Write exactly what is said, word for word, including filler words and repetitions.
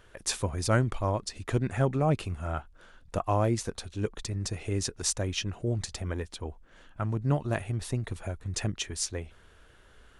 For his own part, he couldn't help liking her. The eyes that had looked into his at the station haunted him a little, and would not let him think of her contemptuously.